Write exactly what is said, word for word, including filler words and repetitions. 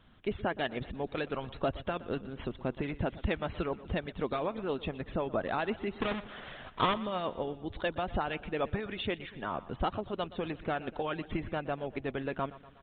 კი საგანებს მოკლედ რომ თქვათ და ასე ვთქვათ ძირითად თემას რომ თემით რო გავაგრძელოთ შემდეგ საუბარი არის ის რომ ამ უწყებას არ ექნება ბევრი შენიშვნა სახალხო დამცველისგან კოალიციისგან დამოუკიდებელი და